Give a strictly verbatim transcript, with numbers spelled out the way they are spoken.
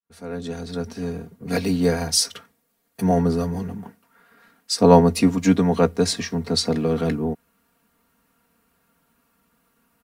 فرج حضرت ولی عصر امام زمانمون، سلامتی وجود مقدسشون، تسلی قلبمون.